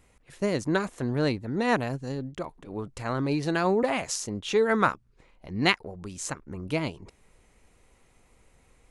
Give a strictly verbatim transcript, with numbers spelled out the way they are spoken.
If there's nothing really the matter, the doctor will tell him he's an old ass and cheer him up, and that will be something gained.